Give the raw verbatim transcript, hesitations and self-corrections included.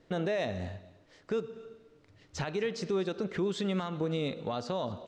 했는데 그 자기를 지도해줬던 교수님 한 분이 와서